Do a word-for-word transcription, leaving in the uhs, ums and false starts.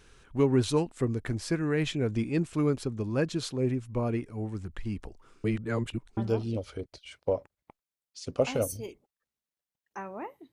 will result from the consideration of the influence of the legislative body over the people. Oui, d'avis en fait, je sais pas. C'est pas Ah, cher. c'est... Ah ouais?